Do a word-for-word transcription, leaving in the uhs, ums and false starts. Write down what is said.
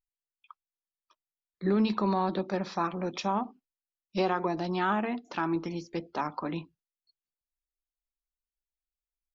L'unico modo per farlo ciò era guadagnare tramite gli spettacoli.